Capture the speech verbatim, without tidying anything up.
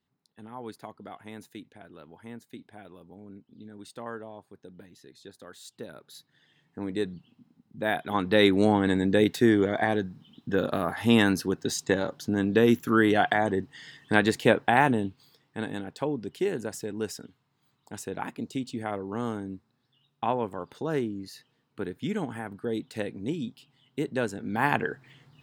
and I always talk about hands, feet, pad level, hands, feet, pad level. And, you know, we started off with the basics, just our steps. And we did that on day one. And then day two, I added the uh, hands with the steps. And then day three, I added, and I just kept adding. And, and I told the kids, I said, listen, I said, I can teach you how to run all of our plays, but if you don't have great technique, it doesn't matter.